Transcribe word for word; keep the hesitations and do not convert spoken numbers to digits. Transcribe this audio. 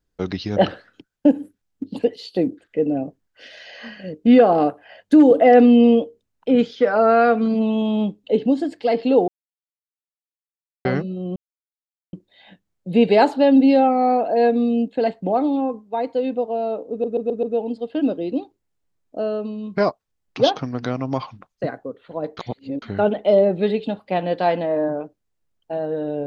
Gehirn. Stimmt, genau. Ja, du, ähm, ich, ähm, ich muss jetzt gleich los. Mhm. Ähm, wie wäre es, wenn wir ähm, vielleicht morgen weiter über, über, über, über unsere Filme reden? Ähm, Ja, das ja, können wir gerne machen. sehr gut, freut mich. Okay. Dann äh, würde ich noch gerne deine äh,